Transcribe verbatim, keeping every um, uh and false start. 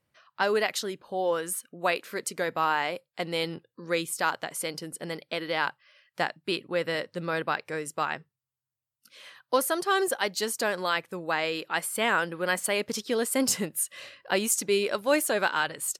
I would actually pause, wait for it to go by, and then restart that sentence and then edit out that bit where the, the motorbike goes by. Or sometimes I just don't like the way I sound when I say a particular sentence. I used to be a voiceover artist,